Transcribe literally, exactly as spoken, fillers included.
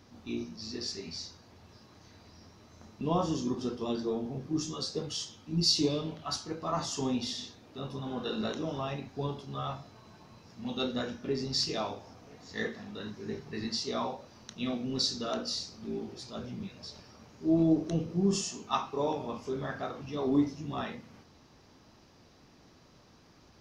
e dezesseis. Nós, os grupos atuais do concurso, nós estamos iniciando as preparações, tanto na modalidade online quanto na modalidade presencial, certo? A modalidade presencial em algumas cidades do estado de Minas. O concurso, a prova foi marcada para o dia oito de maio.